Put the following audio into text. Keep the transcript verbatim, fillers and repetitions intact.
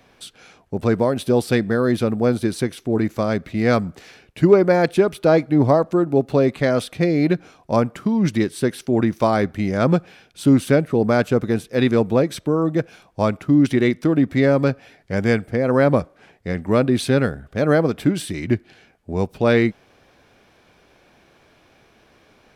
We'll play Barnsdall Saint Mary's on Wednesday at six forty-five p.m. Two-way matchups, Dyke New Hartford will play Cascade on Tuesday at six forty-five p.m. Sioux Central match up against Eddyville Blacksburg on Tuesday at eight thirty p.m. And then Panorama and Grundy Center. Panorama, the two seed, will play